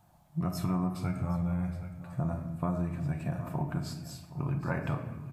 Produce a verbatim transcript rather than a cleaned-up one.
That's what it looks like on there. It's kind of fuzzy because I can't focus. It's really bright out.